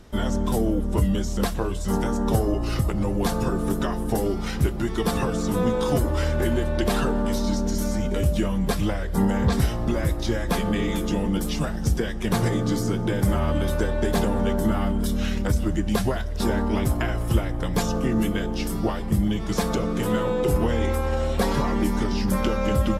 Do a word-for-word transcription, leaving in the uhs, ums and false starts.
That's cold for missing persons, that's cold, but no one's perfect, I fold. The bigger person, we cool. They lift the curtains just to see a young black man. Blackjack and age on the track, stacking pages of that knowledge that they don't acknowledge. That's wiggity whack jack like Aflac. I'm screaming at you while you niggas ducking out the way. Probably cause you ducking through